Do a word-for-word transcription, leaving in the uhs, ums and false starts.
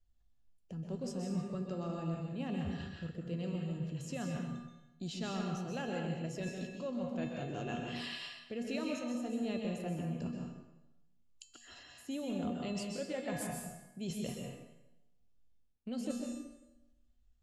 Tampoco sabemos cuánto va a valer mañana, porque tenemos la inflación. Y ya vamos a hablar de la inflación y cómo afecta al dólar. Pero sigamos en esa línea de pensamiento. Si uno en su propia casa dice, no se